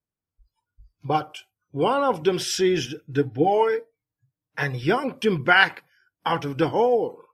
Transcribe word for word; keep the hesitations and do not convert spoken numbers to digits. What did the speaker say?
But one of them seized the boy and yanked him back out of the hole.